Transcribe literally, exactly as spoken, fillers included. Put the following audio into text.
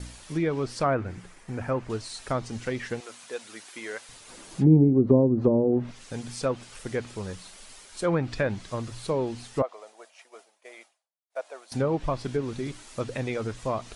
Leah was silent in the helpless concentration of deadly fear. Mimi was all resolve and self-forgetfulness, so intent on the soul struggle in which she was engaged that there was no possibility of any other thought.